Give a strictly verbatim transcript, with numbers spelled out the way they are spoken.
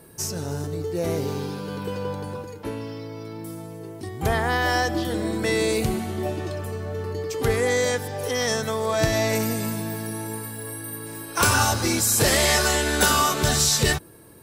sunny day. Imagine me drifting away. I'll be sailing on the ship.